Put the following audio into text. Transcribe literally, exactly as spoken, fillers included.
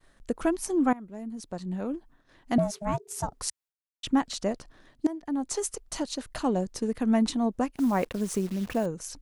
The crimson rambler in his buttonhole, and his red socks, which matched it, lent an artistic touch of colour to the conventional black and white of his evening clothes.